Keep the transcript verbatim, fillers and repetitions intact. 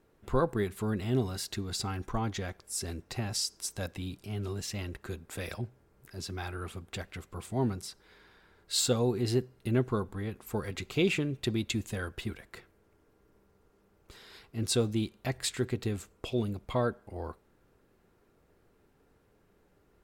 appropriate for an analyst to assign projects and tests that the analyst's end could fail as a matter of objective performance, so is it inappropriate for education to be too therapeutic. And so the extricative pulling apart or